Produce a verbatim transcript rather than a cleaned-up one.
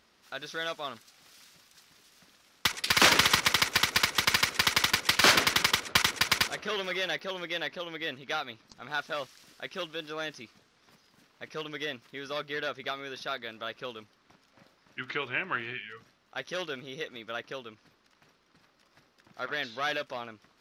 I just ran up on him. I killed him again, I killed him again, I killed him again. He got me. I'm half health. I killed Vigilante. I killed him again. He was all geared up. He got me with a shotgun, but I killed him. You killed him or he hit you? I killed him. He hit me, but I killed him. I nice. ran right up on him.